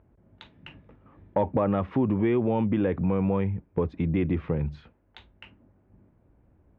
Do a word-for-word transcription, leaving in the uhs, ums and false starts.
Okpa na food wey wan be like moi moi but e dey different.